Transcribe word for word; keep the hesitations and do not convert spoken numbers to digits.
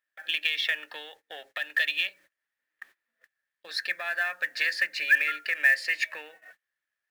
Application को open करिए। उसके बाद आप जिस जीमेल के मैसेज को